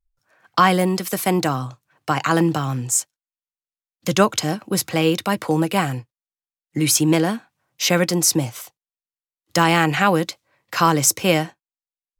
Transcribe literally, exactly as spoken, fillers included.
Island of the Fendal by Alan Barnes. The Doctor was played by Paul McGann. Lucy Miller, Sheridan Smith. Diane Howard, Carlis Peer.